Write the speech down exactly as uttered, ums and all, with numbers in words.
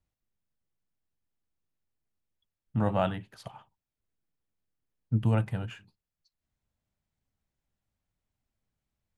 برافو عليك، صح. دورك يا باشا.